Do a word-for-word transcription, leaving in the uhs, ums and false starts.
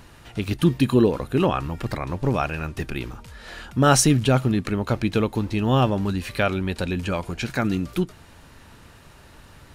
e che tutti coloro che lo hanno potranno provare in anteprima. Massive già con il primo capitolo continuava a modificare il meta del gioco, cercando in tutti